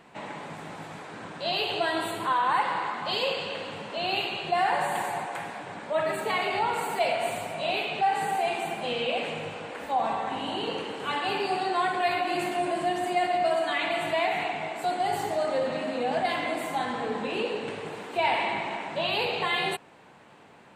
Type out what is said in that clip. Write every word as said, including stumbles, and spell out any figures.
eight ones are eight. eight plus what is carried out? six. eight plus six is fourteen. Again you will not write these two digits here because nine is left. So this four will be here and this one will be kept. eight times